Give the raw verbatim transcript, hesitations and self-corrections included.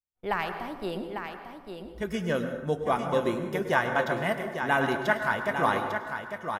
lại tái diễn, lại tái diễn. Theo ghi nhận, một đoạn bờ biển kéo dài ba trăm mét là liệt rác thải các loại, rác thải các loại.